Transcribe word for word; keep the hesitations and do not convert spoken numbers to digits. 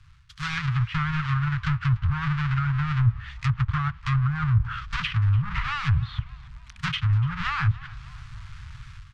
flags of China or another country plausible that I know them if the plot unravels, which now it has. Which now it has.